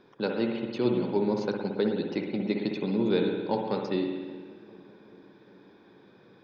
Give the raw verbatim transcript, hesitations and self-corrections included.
La réécriture du roman s'accompagne de techniques d'écriture nouvelles, empruntées